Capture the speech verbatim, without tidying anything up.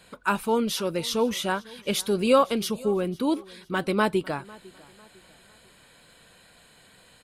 Afonso de Sousa estudió en su juventud matemática.